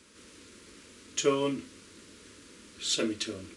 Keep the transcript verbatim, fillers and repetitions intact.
tone, semitone.